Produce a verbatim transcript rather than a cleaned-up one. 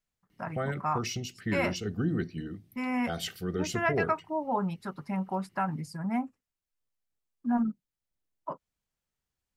たりと If か a person's して、peers agree with you, で、ask for their それ大 support. 学候補にちょっと転校したんですよね。なん